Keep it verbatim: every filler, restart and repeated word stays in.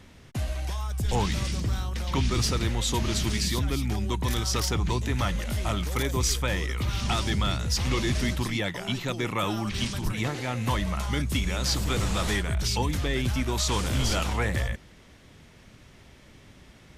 Hoy conversaremos sobre su visión del mundo con el sacerdote maya, Alfredo Sfeir. Además, Loreto Iturriaga, hija de Raúl Iturriaga Neumann. Mentiras verdaderas. Hoy veintidós horas. La Red.